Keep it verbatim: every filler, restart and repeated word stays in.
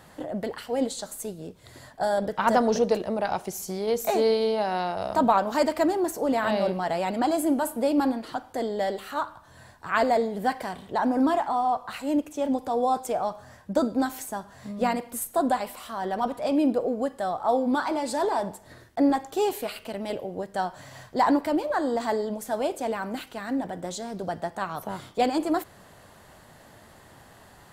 بالاحوال الشخصيه. بت... عدم وجود الامراه في السياسه ايه؟ طبعا، وهذا كمان مسؤوله عنه ايه؟ المراه، يعني ما لازم بس دائما نحط الحق على الذكر، لانه المراه احيانا كثير متواطئه ضد نفسها، مم. يعني بتستضعف حالها، ما بتآمن بقوتها او ما لها جلد انها تكافح كرمال قوتها، لانه كمان هالمساواه اللي عم نحكي عنها بدها جهد وبدها تعب. صح. يعني انت ما